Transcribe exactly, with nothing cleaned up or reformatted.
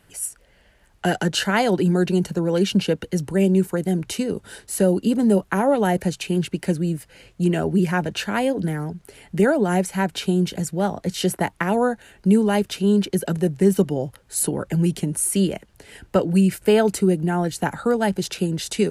A, a child emerging into the relationship is brand new for them too. So even though our life has changed because we've, you know, we have a child now, their lives have changed as well. It's just that our new life change is of the visible sort and we can see it. But we fail to acknowledge that her life has changed too.